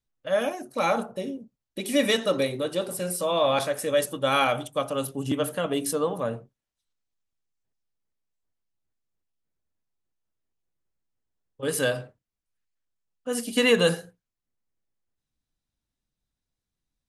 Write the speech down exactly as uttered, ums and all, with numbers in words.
É, claro, tem, tem que viver também. Não adianta você só achar que você vai estudar vinte e quatro horas por dia e vai ficar bem, que você não vai. Pois é. Mas aqui, querida,